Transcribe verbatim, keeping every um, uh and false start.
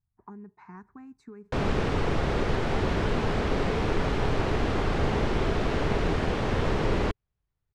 on the pathway to a